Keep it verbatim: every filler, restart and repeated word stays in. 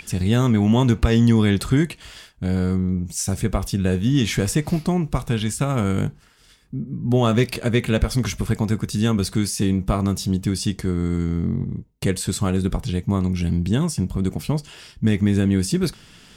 c'est rien, mais au moins de pas ignorer le truc. Euh, ça fait partie de la vie et je suis assez content de partager ça. Euh, bon, avec avec la personne que je peux fréquenter au quotidien parce que c'est une part d'intimité aussi que qu'elle se sent à l'aise de partager avec moi, donc j'aime bien, c'est une preuve de confiance. Mais avec mes amis aussi parce que